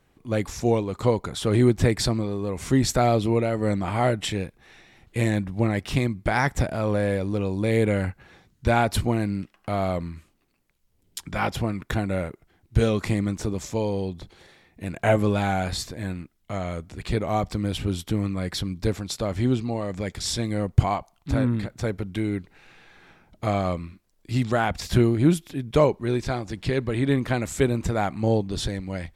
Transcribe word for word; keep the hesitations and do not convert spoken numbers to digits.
like for La Coca. So he would take some of the little freestyles or whatever and the hard shit. And when I came back to L A a little later, that's when um, that's when kind of Bill came into the fold, and Everlast, and uh, the Kid Optimus was doing like some different stuff. He was more of like a singer, pop type mm. type of dude. Um, he rapped too. He was dope, really talented kid, but he didn't kind of fit into that mold the same way.